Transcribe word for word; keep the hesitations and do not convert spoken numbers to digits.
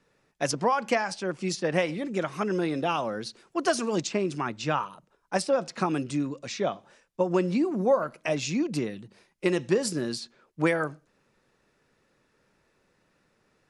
As a broadcaster, if you said, hey, you're going to get one hundred million dollars, well, it doesn't really change my job. I still have to come and do a show. But when you work, as you did, in a business where